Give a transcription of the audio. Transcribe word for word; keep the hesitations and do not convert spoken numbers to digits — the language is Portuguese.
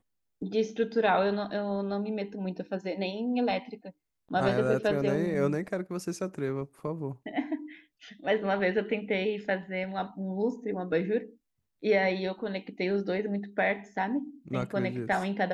De estrutural, eu não, eu não me meto muito a fazer, nem em elétrica. Uma Ah, vez eu fui elétrica, eu fazer nem, eu um. nem quero que você se atreva, por favor. Mas uma vez eu tentei fazer uma- um lustre, um abajur, e aí eu conectei os dois muito perto, sabe? Não Tem que conectar um acredito. em cada